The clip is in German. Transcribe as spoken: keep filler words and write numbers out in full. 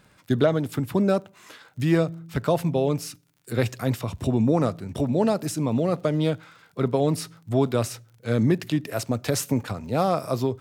Wir bleiben in fünfhundert. Wir verkaufen bei uns recht einfach pro Monat. Pro Monat ist immer ein Monat bei mir oder bei uns, wo das äh, Mitglied erstmal testen kann. Ja, also